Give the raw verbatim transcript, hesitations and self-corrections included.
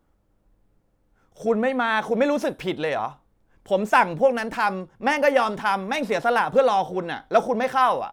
คุณไม่มาคุณไม่รู้สึกผิดเลยเหรอผมสั่งพวกนั้นทำแม่งก็ยอมทำแม่งเสียสละเพื่อรอคุณอ่ะแล้วคุณไม่เข้าอ่ะ